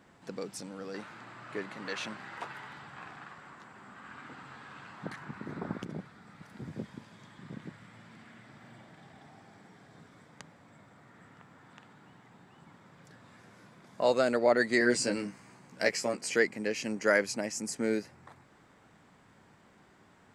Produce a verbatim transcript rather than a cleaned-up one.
The boat's in really good condition. All the underwater gear's in excellent straight condition, drives nice and smooth.